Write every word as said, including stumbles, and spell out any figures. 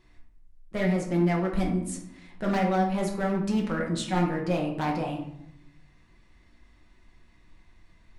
There has been no repentance, but my love has grown deeper and stronger day by day.